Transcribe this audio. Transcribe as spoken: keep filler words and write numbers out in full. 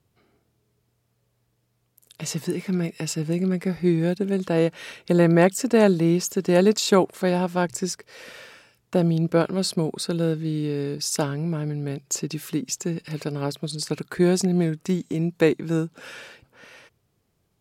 Altså, jeg ved ikke, om man, altså, jeg ved ikke, om man kan høre det, vel? Da jeg, jeg lagde mærke til, da jeg læste. Det er lidt sjovt, for jeg har faktisk, da mine børn var små, så lavede vi øh, sange, mig og min mand, til de fleste, Halfdan Rasmussen, så der kører sådan en melodi inde bagved.